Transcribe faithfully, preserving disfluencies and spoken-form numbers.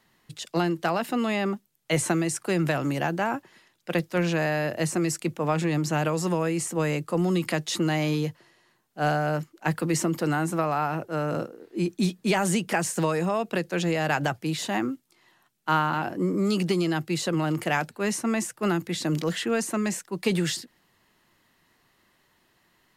Len telefonujem, es em eskujem veľmi rada, pretože es em esky považujem za rozvoj svojej komunikačnej, uh, ako by som to nazvala, uh, jazyka svojho, pretože ja rada píšem. A nikdy nenapíšem len krátku es em esku, napíšem dlhšiu es em esku, keď už